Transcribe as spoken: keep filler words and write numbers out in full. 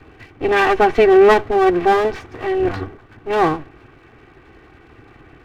you know, as I said, a lot more advanced and, yeah.